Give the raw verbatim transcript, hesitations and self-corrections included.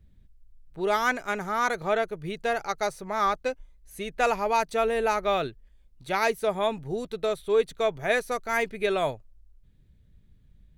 पुरान अन्हार घरक भीतर अकस्मात् शीतल हवा चलय लागल जाहिसँ हम भूत द सोचि कऽ भयसँ काँपि गेलहुँ।